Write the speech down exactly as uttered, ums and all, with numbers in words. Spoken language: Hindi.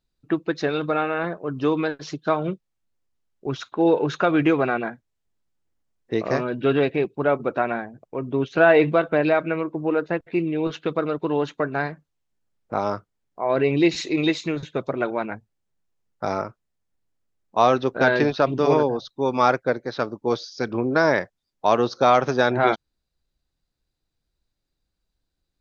यूट्यूब पे चैनल बनाना है और जो मैं सीखा हूँ उसको उसका वीडियो बनाना है। ठीक है। अ, जो जो एक एक पूरा बताना है। और दूसरा, एक बार पहले आपने मेरे को बोला था कि न्यूज़पेपर मेरे को रोज पढ़ना है हाँ। और इंग्लिश इंग्लिश न्यूज़पेपर लगवाना है। हाँ, और जो अ, कठिन ये शब्द हो बोला था। उसको मार्क करके शब्दकोश से ढूंढना है, और उसका अर्थ जान के हाँ